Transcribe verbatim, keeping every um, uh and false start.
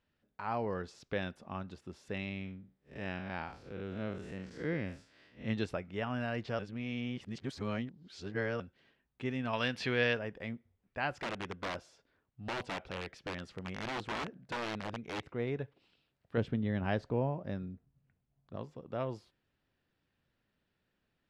hours spent on just the same uh, and just like yelling at each other, me, and getting all into it. I think that's got to be the best multiplayer experience for me. And it was right during, I think, eighth grade, freshman year in high school, and that was that was